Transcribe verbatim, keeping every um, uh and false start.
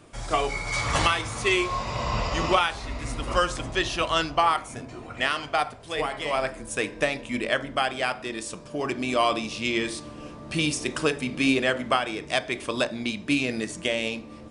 Coke, I'm Ice-T. You watch it. This is the first official unboxing. Now I'm about to play the game. I can say thank you to everybody out there that supported me all these years. Peace to Cliffy B and everybody at Epic for letting me be in this game.